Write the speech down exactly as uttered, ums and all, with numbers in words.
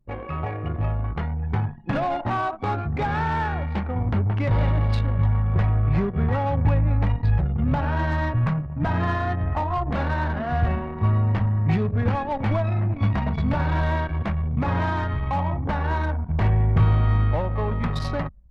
No other guy's gonna get you. You'll be always mine, mine, all mine. You'll be always mine, mine, all mine. Although you say